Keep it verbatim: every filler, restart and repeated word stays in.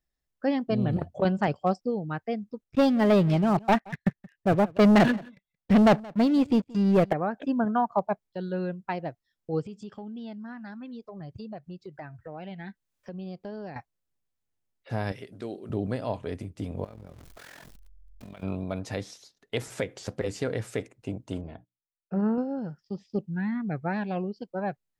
ก็ยังเป็อืมนเหมือนแบบคนใส่คอสตูมมาเต้นตุ๊บเท่งอะไรอย่างเงี้ยนึกออกปะแบบว่าเป็นแบบเป็นแบบไม่มีซีจีอะแต่ว่าที่เมืองนอกเขาแบบเจริญไปแบบโหซีจีเขาเนียนมากนะไม่มีตรงไหนที่แบบมีจุดด่างพร้อยเลยนะเทอร์มินาเตอร์อะใช่ดูดูไม่ออกเลยจริงๆว่าแบบมันมันใช้เอฟเฟกต์สเปเชียลเอฟเฟกต์จริงๆอ่ะเออสุดๆมากแบบว่าเรารู้สึกว่าแบบ